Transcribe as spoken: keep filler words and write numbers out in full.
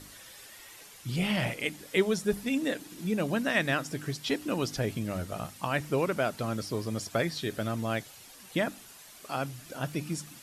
Yeah, it it was the thing that, you know, when they announced that Chris Chibnall was taking over, I thought about Dinosaurs on a Spaceship, and I'm like, yep, I, I think he's